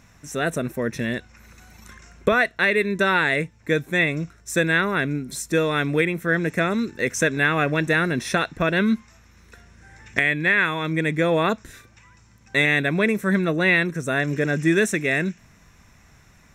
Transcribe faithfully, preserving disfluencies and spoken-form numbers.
So that's unfortunate. But I didn't die. Good thing. So now I'm still, I'm waiting for him to come. Except now I went down and shot put him. And now I'm going to go up. And I'm waiting for him to land because I'm going to do this again.